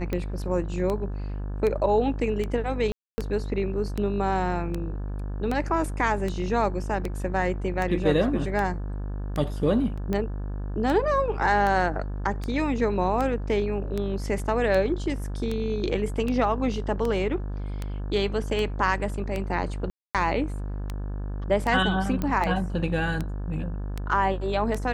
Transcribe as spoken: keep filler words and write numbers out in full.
que a gente começou a falar de jogo, foi ontem, literalmente, os meus primos numa... numa daquelas casas de jogos, sabe? Que você vai e tem vários jogos pra jogar. Adicione? Não, não, não. não. Ah, aqui onde eu moro tem um, uns restaurantes que eles têm jogos de tabuleiro. E aí você paga, assim, pra entrar, tipo, dez reais. dez reais ah, não, cinco reais. Ah, tá ligado, tá ligado. Aí é um restaurante